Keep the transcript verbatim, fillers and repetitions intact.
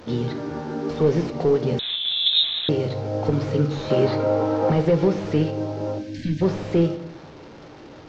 Suas escolhas. Ser como sentir. Mas é você. Você.